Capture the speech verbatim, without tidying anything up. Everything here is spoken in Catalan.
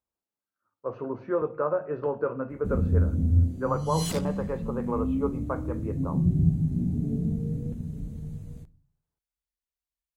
La solució adoptada és l'alternativa tercera, de la qual s'emet aquesta declaració d'impacte ambiental.